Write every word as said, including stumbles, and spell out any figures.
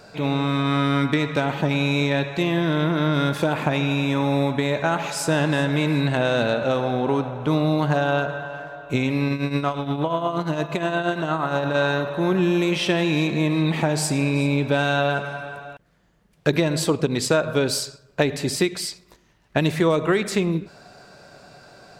بتحية فحيوا بأحسن منها أو ردوها إن الله كان على كل شيء حسيبا. Again, Surah An-Nisa, verse eighty-six. And if you are greeting